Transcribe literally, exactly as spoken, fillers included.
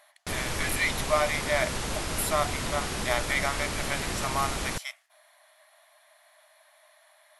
e, özü itibariyle Musa İbrahim, yani Peygamber Efendimiz zamanındaki